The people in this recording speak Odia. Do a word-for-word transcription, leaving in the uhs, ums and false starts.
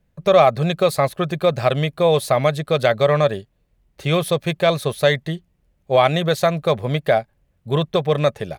ଭାରତର ଆଧୁନିକ ସାଂସ୍କୃତିକ ଧାର୍ମିକ ଓ ସାମାଜିକ ଜାଗରଣରେ ଥିଓସୋଫିକାଲ୍ ସୋସାଇଟି ଓ ଆନି ବେସାନ୍ତଙ୍କ ଭୂମିକା ଗୁରୁତ୍ୱପୂର୍ଣ୍ଣ ଥିଲା ।